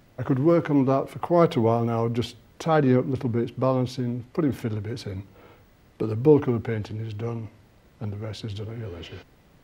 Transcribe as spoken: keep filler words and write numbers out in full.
I could work on that for quite a while now, just tidy up little bits, balancing, putting fiddly bits in, but the bulk of the painting is done and the rest is done at your leisure.